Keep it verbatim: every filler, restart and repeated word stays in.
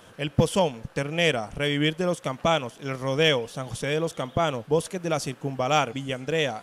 El Pozón, Ternera, Revivir de los Campanos, El Rodeo, San José de los Campanos, Bosques de la Circunvalar, Villa Andrea,